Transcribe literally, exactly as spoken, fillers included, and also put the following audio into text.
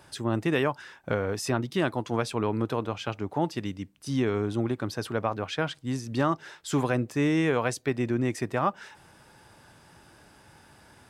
Souveraineté, d'ailleurs, euh, c'est indiqué hein, quand on va sur le moteur de recherche de compte, il y a des, des petits euh, onglets comme ça sous la barre de recherche qui disent bien souveraineté, euh, respect des données, et cetera.